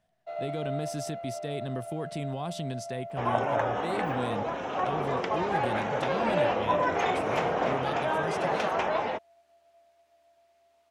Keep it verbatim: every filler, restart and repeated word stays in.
They go to Mississippi State. Number fourteen, Washington State, coming off a big win over Oregon, a dominant win. We're about the first half.